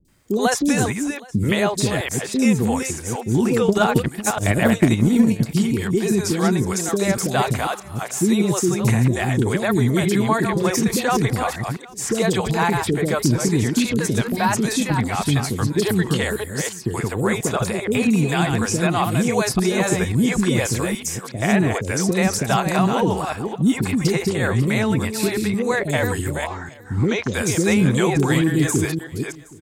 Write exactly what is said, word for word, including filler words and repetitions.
Let's visit mail checks, invoices, legal documents, and everything you need to keep your business running with Stamps dot com. Seamlessly connect with every major marketplace and shopping cart. Schedule package pickups and see your cheapest and fastest shipping options from different carriers with rates up to eighty-nine percent off U S P S and U P S rates. And with the Stamps dot com mobile app, you can take care of mailing and shipping wherever you are. Make the same no-brainer decision.